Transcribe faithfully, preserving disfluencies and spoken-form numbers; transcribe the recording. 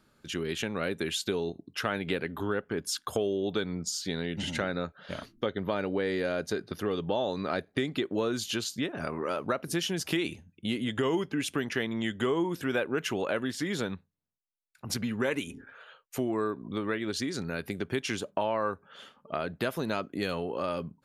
situation, right? They're still trying to get a grip. It's cold, and you know you're just mm-hmm. trying to yeah. fucking find a way uh, to to throw the ball. And I think it was just yeah, uh, repetition is key. You, you go through spring training, you go through that ritual every season to be ready for the regular season. And I think the pitchers are uh, definitely not, you know, uh,